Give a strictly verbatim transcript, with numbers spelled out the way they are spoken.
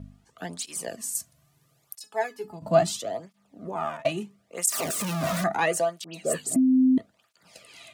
on Jesus? It's a practical question. Why is fixing her eyes on Jesus?